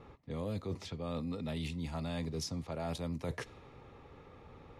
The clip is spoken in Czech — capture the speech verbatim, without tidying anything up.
Jo, jako třeba na Jižní Hané, kde jsem farářem, tak